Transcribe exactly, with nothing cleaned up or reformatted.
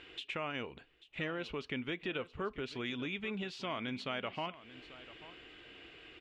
child. Harris was convicted of purposely leaving his son inside a hot